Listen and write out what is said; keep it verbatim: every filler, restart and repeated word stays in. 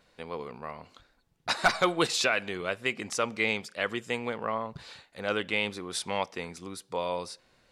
And what went wrong? I wish I knew. I think in some games everything went wrong. In other games it was small things, loose balls,